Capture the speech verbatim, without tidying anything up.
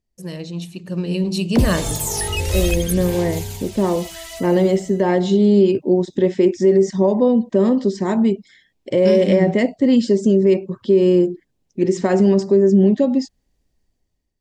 né? A gente fica meio indignada. É, não é, total. Lá na minha cidade, os prefeitos, eles roubam tanto, sabe? É, é Uhum. até triste, assim, ver, porque eles fazem umas coisas muito absurdas.